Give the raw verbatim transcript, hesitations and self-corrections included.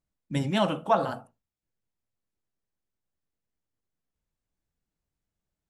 美妙的灌篮。